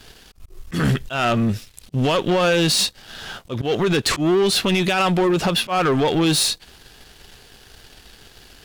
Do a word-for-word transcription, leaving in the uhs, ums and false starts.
um, what was, like, what were the tools when you got on board with HubSpot, or what was,